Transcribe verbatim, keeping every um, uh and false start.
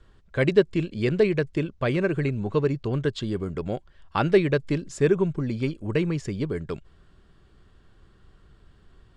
கடிதத்தில் எந்த இடத்தில் பயனர்களின் முகவரி தோன்றச் செய்ய வேண்டுமோ அந்த இடத்தில் செருகும் புள்ளியை உடைமை செய்ய வேண்டும்.